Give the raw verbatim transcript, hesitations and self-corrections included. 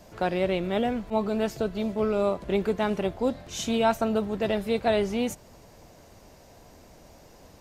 carierei mele. Mă gândesc tot timpul prin câte am trecut și asta îmi dă putere în fiecare zi.